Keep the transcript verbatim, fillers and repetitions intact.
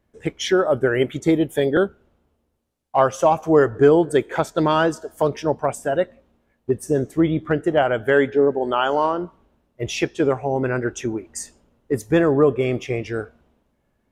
picture of their amputated finger. Our software builds a customized functional prosthetic that's then three D printed out of very durable nylon and shipped to their home in under two weeks. It's been a real game changer.